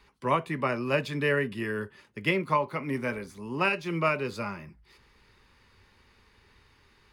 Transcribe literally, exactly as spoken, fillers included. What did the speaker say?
Brought to you by Legendary Gear, the game call company that is legend by design.